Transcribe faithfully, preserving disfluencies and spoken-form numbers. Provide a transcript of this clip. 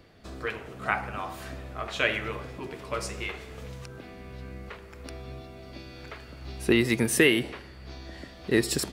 brittle, cracking off. I'll show you a little bit closer here. So as you can see, it's just